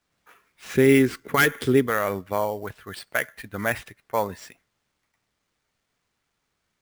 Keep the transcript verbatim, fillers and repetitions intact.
She is quite liberal though with respect to domestic policy.